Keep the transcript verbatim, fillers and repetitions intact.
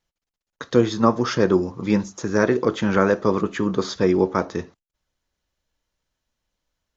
"Ktoś znowu szedł, więc Cezary ociężale powrócił do swej łopaty."